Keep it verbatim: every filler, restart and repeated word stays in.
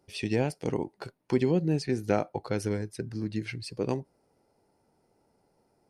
всю диаспору, как путеводная звезда оказывается блудившимся потомкам